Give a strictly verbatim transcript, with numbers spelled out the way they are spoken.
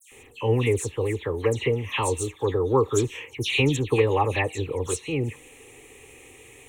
owning facilities or renting houses for their workers. It changes the way a lot of that is overseen.